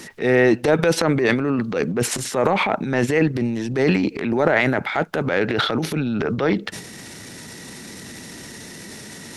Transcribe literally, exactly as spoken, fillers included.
آه، ده مثلا بيعملوا للدايت. بس الصراحة مازال بالنسبة لي الورق عنب حتى بقى خلوف الدايت